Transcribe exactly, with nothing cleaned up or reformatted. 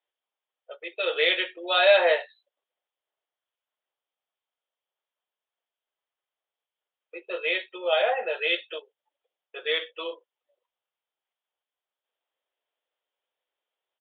अभी तो red to आया है, अभी तो रेड टू आया है ना, रेड टू रेड टू